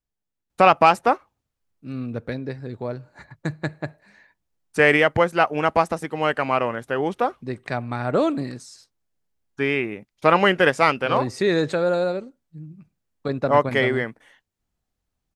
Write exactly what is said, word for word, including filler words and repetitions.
sea, la pasta Mm, depende de cuál. sería pues la, una pasta así como de camarones. ¿Te gusta? De camarones. Sí. Suena muy interesante, Ay, ¿no? sí, de hecho, a ver, a ver, a ver. Mm, Cuéntame, Ok, cuéntame. bien.